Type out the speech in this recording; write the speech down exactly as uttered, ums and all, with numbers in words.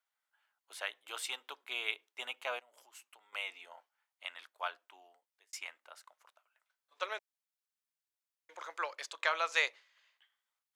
O sea, yo siento que tiene que haber un justo medio en el cual tú te sientas confortable. Totalmente. Por ejemplo, esto que hablas de